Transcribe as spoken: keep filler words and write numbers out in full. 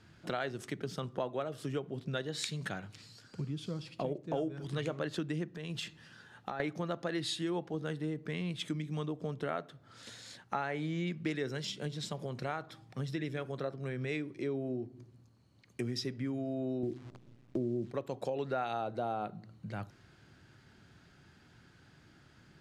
Atrás, eu fiquei pensando, pô, agora surgiu a oportunidade assim, cara. Por isso eu acho que tinha a, que ter a oportunidade já apareceu de repente. Aí quando apareceu a oportunidade de repente, que o Mickey mandou o contrato, aí, beleza, antes, antes de assinar o contrato, antes dele enviar o contrato pro meu e-mail, eu, eu recebi o, o protocolo da... da, da